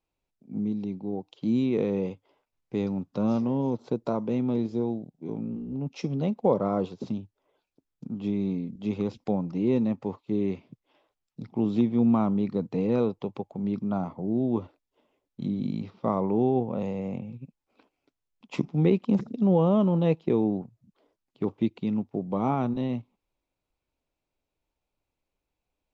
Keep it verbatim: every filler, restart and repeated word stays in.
me ligou aqui, é, perguntando, "Ô, você tá bem, mas eu, eu não tive nem coragem, assim, de, de responder, né? Porque, inclusive, uma amiga dela topou comigo na rua e falou, é, tipo, meio que insinuando, né, que eu, que eu fico indo pro bar, né?